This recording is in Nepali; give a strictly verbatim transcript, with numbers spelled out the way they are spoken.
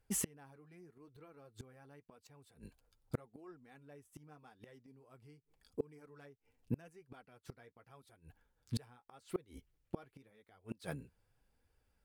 सेनाहरूले रुद्र र जोयालाई पछ्याउँछन् र गोल्डम्यानलाई सीमामा ल्याइदिनुअघि उनीहरूलाई नजिकबाट छुटाइपठाउँछन् जहाँ अश्विनी पर्खिरहेका हुन्छन्।